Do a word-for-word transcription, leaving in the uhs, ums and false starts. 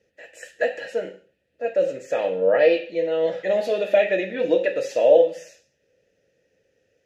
that's, that doesn't, that doesn't sound right, you know? And also the fact that if you look at the solves,